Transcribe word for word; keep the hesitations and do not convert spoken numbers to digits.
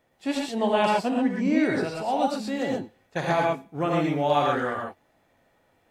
Just in the last hundred years, that's all it's been to have running water.